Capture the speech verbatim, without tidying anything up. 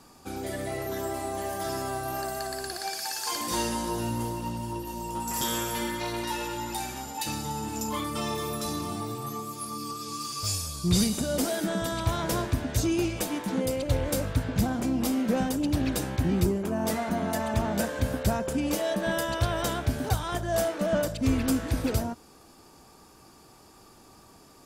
Witawala jidite hanggang ialah kakiana ada betin.